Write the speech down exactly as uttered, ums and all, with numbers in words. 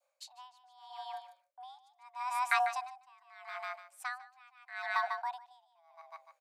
അച്ഛനും ചേർന്നാണ് sound album ഒരുക്കിയിരിക്കുന്നത്.